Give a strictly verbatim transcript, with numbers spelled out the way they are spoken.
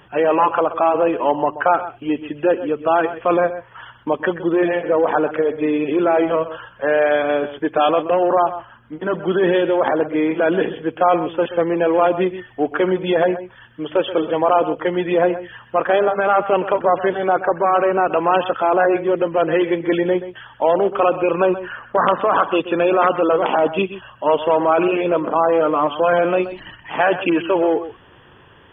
ayaa loo kala qaaday oo Maka iyo Jidda iyo Daa'if leh Maka gudaheeda waxa la kala geeyay ilaa iyo isbitaal dhowra mina gudaheeda waxa la geeyay ilaa lix isbitaal mustashfa min alwadi oo kamid yahay mustashfa aljamaraad oo kamid yahay marka in la meelaasan ka baafinayna ka baarayna dhamaan shaqaalaha iyo dhanbaan heegan gelinay oo nu kala dirnay waxaan soo xaqiijinay ilaa hadda laga xaaji oo Soomaaliyeena maxaa aan soo helnay xaaji isagoo